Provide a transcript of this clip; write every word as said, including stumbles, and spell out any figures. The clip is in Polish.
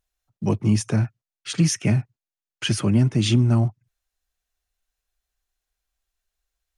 błotniste, śliskie, przysłonięte zimną